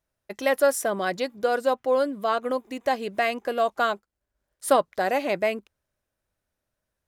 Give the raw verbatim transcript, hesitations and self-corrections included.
एकल्याचो समाजीक दर्जो पळोवन वागणूक दिता ही बँक लोकांक. सोबता रे हें बँक